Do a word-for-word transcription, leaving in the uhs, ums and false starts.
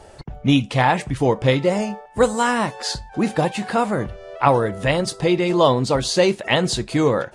Need cash before payday? Relax! We've got you covered. Our advanced payday loans are safe and secure.